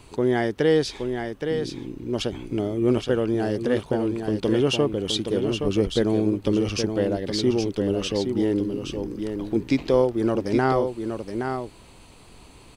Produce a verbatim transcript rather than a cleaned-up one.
con línea de tres, con línea de tres, no sé, no, yo no espero línea de tres con, con Tomelloso, pero sí que bueno, pues yo espero un Tomelloso súper agresivo, un Tomelloso bien, bien juntito, bien ordenado, bien ordenado.